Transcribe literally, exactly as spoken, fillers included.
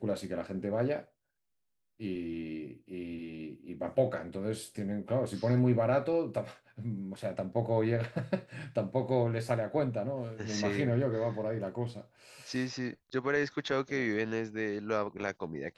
y que la gente vaya y, y, y va poca. Entonces tienen, claro, si ponen muy barato, o sea, tampoco llega, tampoco les sale a cuenta, ¿no? Me Sí, imagino yo que va por ahí la cosa. sí, sí. Yo por ahí he escuchado que viven es de la, la comida